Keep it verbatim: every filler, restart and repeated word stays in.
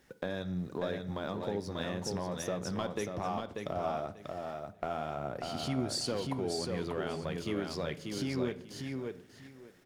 and like and my uncles like and my aunts and all that stuff. And my big pop, my big pop, uh, uh, uh, he was so he cool was so when he was around. Like he was like he, he would he would.